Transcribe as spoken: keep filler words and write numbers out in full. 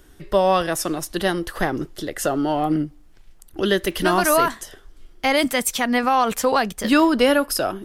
Bara sådana studentskämt liksom och, och lite knasigt. Är det inte ett karnevaltåg typ? Jo, det är det också.